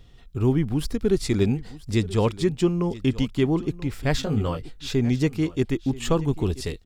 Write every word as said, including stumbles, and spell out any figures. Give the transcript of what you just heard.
রবি বুঝতে পেরেছিলেন যে, জর্জের জন্য এটি কেবল একটি ফ্যাশন নয়, সে নিজেকে এতে উৎসর্গ করেছে।